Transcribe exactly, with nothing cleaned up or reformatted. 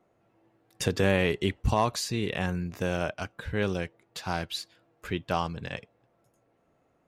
Today, epoxy and the acrylic types predominate.